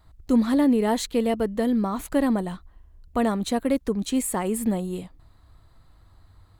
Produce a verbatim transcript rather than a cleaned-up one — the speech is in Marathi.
तुम्हाला निराश केल्याबद्दल माफ करा मला, पण आमच्याकडे तुमची साईझ नाहीये.